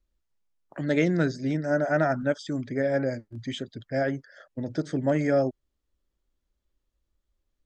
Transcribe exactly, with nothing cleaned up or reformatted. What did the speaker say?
كنا جايين نازلين، انا انا عن نفسي قمت جاي قالع التيشيرت بتاعي ونطيت في الميه.